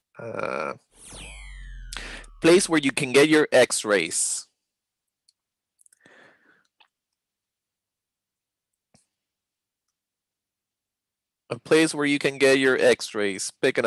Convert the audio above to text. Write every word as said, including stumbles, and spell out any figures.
uh, place where you can get your x-rays. A place where you can get your x-rays. Pick an